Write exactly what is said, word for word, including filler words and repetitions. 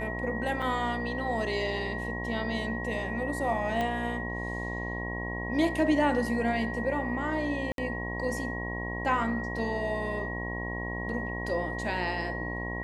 problema minore, effettivamente. Non lo so, è... mi è capitato sicuramente, però mai così tanto brutto. Cioè,